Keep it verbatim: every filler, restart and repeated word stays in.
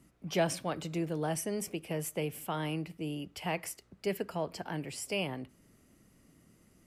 just want to do the lessons because they find the text difficult to understand.